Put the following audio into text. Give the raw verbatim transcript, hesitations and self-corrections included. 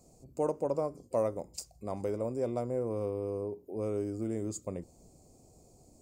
போட போட தான் பழக்கம். நம்ம இதில் வந்து எல்லாமே ஒரு இதுலேயும் யூஸ் பண்ணி